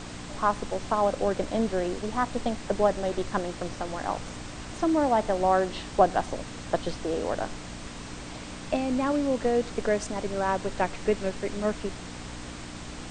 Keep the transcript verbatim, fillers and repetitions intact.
possible solid organ injury, we have to think that the blood may be coming from somewhere else, somewhere like a large blood vessel, such as the aorta. And now we will go to the Gross Anatomy Lab with Doctor Good Murphy.